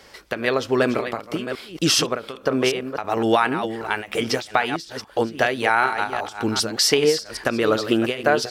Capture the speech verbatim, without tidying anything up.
també les volem repartir i sobretot també avaluant en aquells espais on hi ha els punts d'accés, també les guinguetes,